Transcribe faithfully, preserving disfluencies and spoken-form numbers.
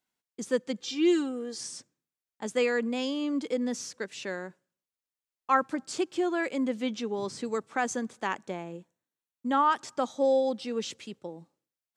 is that the Jews, as they are named in this scripture, are particular individuals who were present that day, not the whole Jewish people.